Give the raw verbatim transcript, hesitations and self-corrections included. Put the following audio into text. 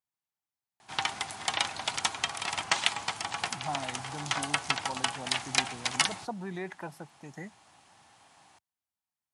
हाँ एकदम जोर से कॉलेज वालों की भी तैयारी, मतलब सब रिलेट कर सकते थे।